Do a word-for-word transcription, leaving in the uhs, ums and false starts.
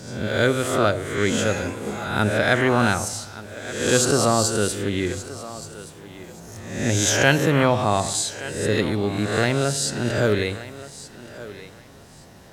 overflow for each other and for everyone else, just as ours does for you. May He strengthen your hearts so that you will be blameless and holy